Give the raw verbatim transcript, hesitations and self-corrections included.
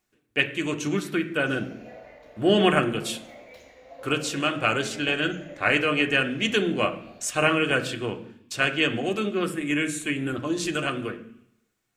뺏기고 죽을 수도 있다는 모험을 한 거죠. 그렇지만 바르실레는 다윗 왕에 대한 믿음과 사랑을 가지고 자기의 모든 것을 이룰 수 있는 헌신을 한 거예요.